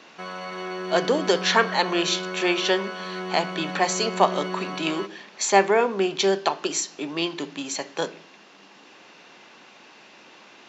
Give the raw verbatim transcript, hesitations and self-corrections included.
Although the Trump administration have been pressing for a quick deal, several major topics remain to be settled.